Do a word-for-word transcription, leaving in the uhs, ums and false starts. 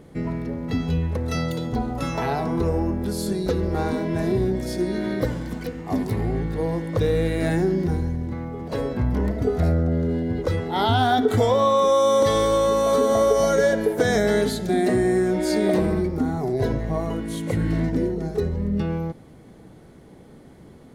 I rode to see my Nancy. I rode both day and night. I courted fairest Nancy, my own heart's true delight.